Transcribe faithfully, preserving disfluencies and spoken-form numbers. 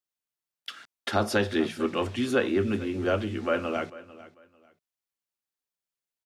Tatsächlich wird auf dieser Ebene gegenwärtig über eine